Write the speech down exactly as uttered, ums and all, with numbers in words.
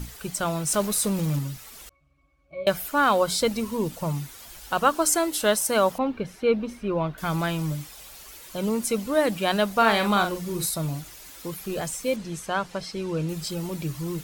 pita won saboso minimu e fa a wo hyedi hurukom abakosem trese okom kese bisi won kraman mu enu nti bro aduane ba e ma no gu so no ofi ase di sa fa hye wani gye mu de huru